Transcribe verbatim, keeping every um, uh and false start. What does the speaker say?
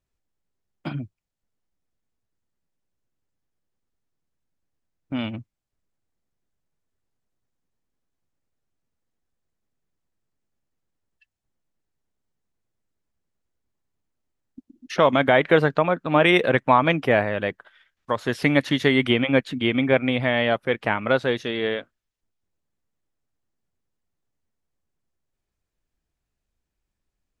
हम्म। Sure, मैं guide कर सकता हूँ, मैं तुम्हारी रिक्वायरमेंट क्या है, लाइक प्रोसेसिंग अच्छी चाहिए, गेमिंग अच्छी गेमिंग करनी है, या फिर कैमरा सही चाहिए?